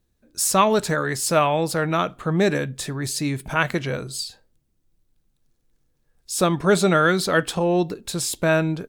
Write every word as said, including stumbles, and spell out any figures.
Solitary cells are not permitted to receive packages. Some prisoners are told to spend